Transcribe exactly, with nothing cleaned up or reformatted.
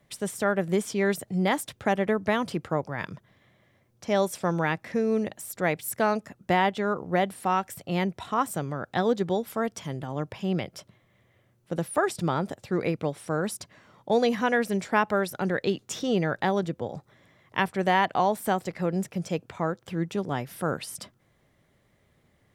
the start of this year's Nest Predator Bounty Program. Tails from raccoon, striped skunk, badger, red fox, and possum are eligible for a ten dollars payment. For the first month through April first, only hunters and trappers under eighteen are eligible. After that, all South Dakotans can take part through July first.